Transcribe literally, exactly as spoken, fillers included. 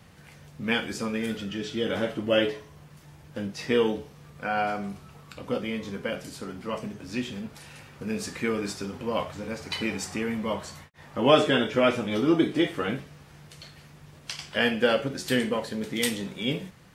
mount this on the engine just yet. I have to wait until um, I've got the engine about to sort of drop into position and then secure this to the block, because it has to clear the steering box. I was going to try something a little bit different and uh, put the steering box in with the engine in.